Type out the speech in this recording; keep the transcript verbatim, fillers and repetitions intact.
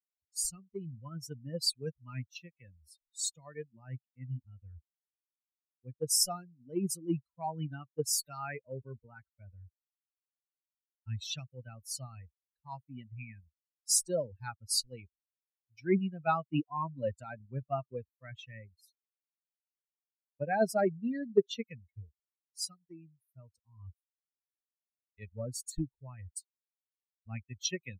Something was amiss with my chickens, started like any other, with the sun lazily crawling up the sky over Blackfeather. I shuffled outside, coffee in hand, still half asleep, dreaming about the omelet I'd whip up with fresh eggs. But as I neared the chicken coop, something felt off. It was too quiet, like the chickens